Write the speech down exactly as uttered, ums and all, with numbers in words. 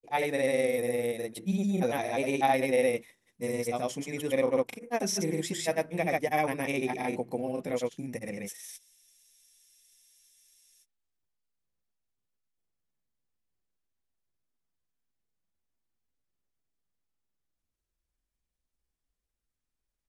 hay de, de, de China, hay, hay de, de, de Estados Unidos, pero ¿qué tal si Rusia tenga ya una A I con otros intereses?